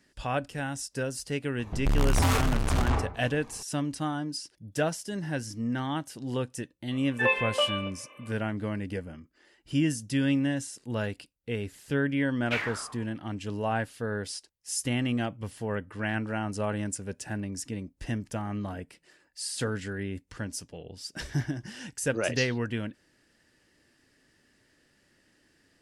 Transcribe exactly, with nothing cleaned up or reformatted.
Podcast does take a ridiculous amount of time to edit sometimes. Dustin has not looked at any of the questions that I'm going to give him. He is doing this like a third-year medical student on July first, standing up before a grand rounds audience of attendings, getting pimped on like surgery principles. Except right. Today we're doing...